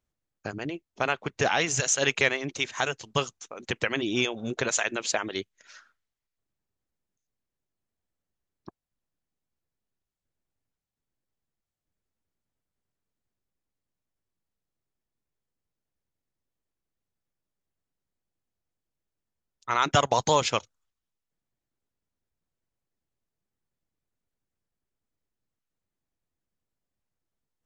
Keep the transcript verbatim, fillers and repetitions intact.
فاهماني؟ فانا كنت عايز اسالك، يعني انت في حاله الضغط انت بتعملي ايه، وممكن اساعد نفسي اعمل ايه؟ انا عندي اربعتاشر.